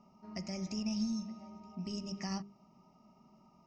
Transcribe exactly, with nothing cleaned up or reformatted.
बदलते नहीं बेनकाब